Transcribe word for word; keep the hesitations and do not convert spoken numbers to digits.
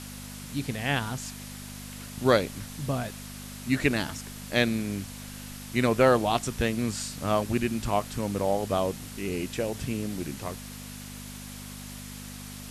you can ask. Right. But you can ask. And, you know, there are lots of things. Uh, we didn't talk to him at all about the A H L team. We didn't talk